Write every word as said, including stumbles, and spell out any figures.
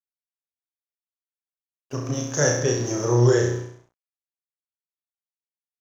тупника опять не врубай